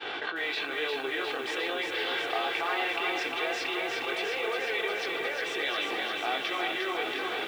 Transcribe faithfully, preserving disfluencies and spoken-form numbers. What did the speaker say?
Recreation available here from sailing, uh, kayaking, some jet skiing, but today we're going to be doing some parasailing. I'm joined here with